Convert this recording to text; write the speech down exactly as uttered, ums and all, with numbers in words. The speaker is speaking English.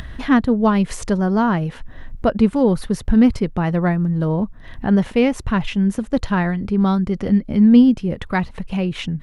He had a wife still alive, but divorce was permitted by the Roman law, and the fierce passions of the tyrant demanded an immediate gratification.